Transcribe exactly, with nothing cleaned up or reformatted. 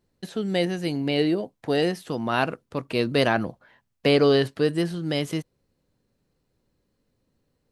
Esos meses en medio puedes tomar porque es verano, pero después de esos meses